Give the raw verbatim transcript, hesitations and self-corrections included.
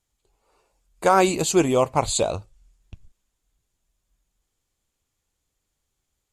Ga i yswirio'r parsel?